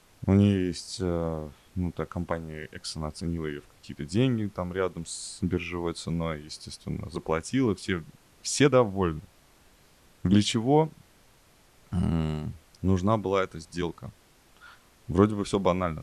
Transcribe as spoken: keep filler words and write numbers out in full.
У нее есть, ну, так, компания Exxon оценила ее в какие-то деньги там рядом с биржевой ценой, естественно, заплатила, все, все довольны. Для чего м- нужна была эта сделка? Вроде бы все банально.